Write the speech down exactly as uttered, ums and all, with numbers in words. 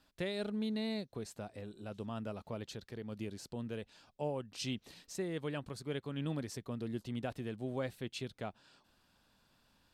termine? Questa è la domanda alla quale cercheremo di rispondere oggi. Se vogliamo proseguire con i numeri, secondo gli ultimi dati del W W F circa